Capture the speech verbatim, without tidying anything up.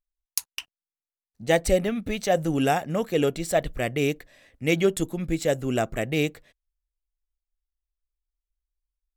Jatend mpich adhula nokelo tisat pradek ne jotuk mpich adhula pradek